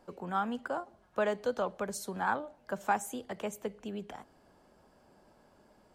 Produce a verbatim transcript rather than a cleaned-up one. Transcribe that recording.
econòmica per a tot el personal que faci aquesta activitat.